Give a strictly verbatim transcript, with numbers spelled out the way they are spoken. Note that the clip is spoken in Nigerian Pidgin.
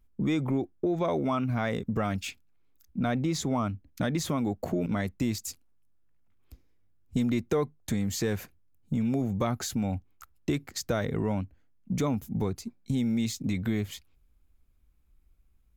wey grow over one high branch. Na this one, na this one go cool my taste. Him dey talk to himself. He move back small, take style run, jump, but he miss the grapes.